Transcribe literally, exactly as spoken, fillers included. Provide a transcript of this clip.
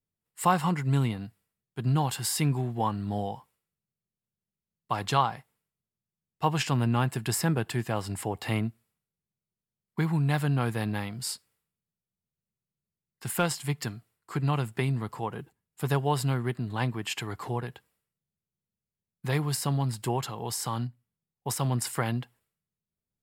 five hundred million, but not a single one more. By Jai. Published on the ninth of December two thousand fourteen. We will never know their names. The first victim could not have been recorded, for there was no written language to record it. They were someone's daughter or son, or someone's friend.